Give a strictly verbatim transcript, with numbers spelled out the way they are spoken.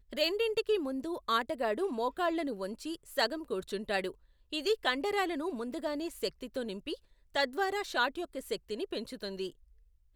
రెండింటికి ముందు ఆటగాడు మోకాళ్ళను వంచి సగం కూర్చుంటాడు, ఇది కండరాలను ముందుగానే శక్తితో నింపి, తద్వారా షాట్ యొక్క శక్తిని పెంచుతుంది.